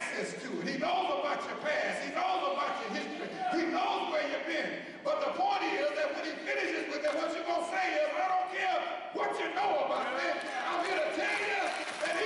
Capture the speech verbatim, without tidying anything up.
access to it. He knows about your past. He knows about your history. He knows where you've been. But the point is that when he finishes with it, what you're going to say is, I don't care what you know about me. I'm here to tell you that he